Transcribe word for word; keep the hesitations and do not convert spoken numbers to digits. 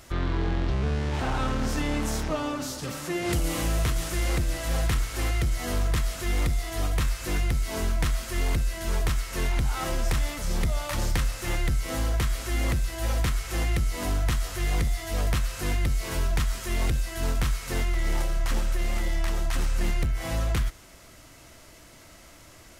How's it supposed to feel?